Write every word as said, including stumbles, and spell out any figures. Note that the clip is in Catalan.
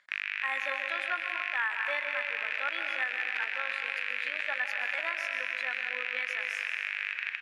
Els autors van portar a terme robatoris a dos i explosius de les pateres luxemburgueses.